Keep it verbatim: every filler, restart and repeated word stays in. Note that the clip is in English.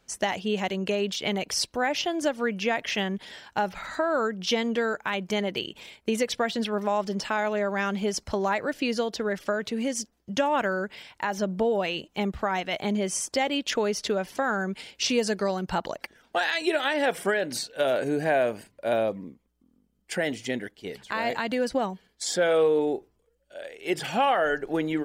that he had engaged in expressions of rejection of her gender identity. These expressions revolved entirely around his polite refusal to refer to his daughter as a boy in private and his steady choice to affirm she is a girl in public. Well, I, you know, I have friends uh, who have um, transgender kids, right? I, I do as well. So uh, it's hard when you